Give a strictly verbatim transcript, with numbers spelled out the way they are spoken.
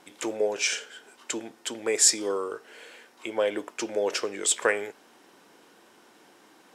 too much, too too messy, or it might look too much on your screen.